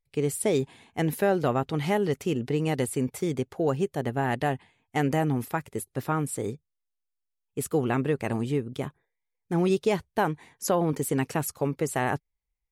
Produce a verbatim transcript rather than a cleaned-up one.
i sig en följd av att hon hellre tillbringade sin tid i påhittade världar än den hon faktiskt befann sig i. I skolan brukade hon ljuga. När hon gick i ettan sa hon till sina klasskompisar att